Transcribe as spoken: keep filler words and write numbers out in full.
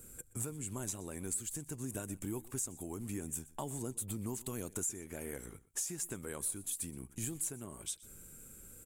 Vamos mais além na sustentabilidade e preocupação com o ambiente ao volante do novo Toyota C H R. Se esse também é o seu destino, junte-se a nós.